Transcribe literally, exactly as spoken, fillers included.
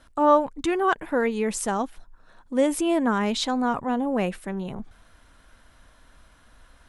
Oh, do not hurry yourself. Lizzie and I shall not run away from you.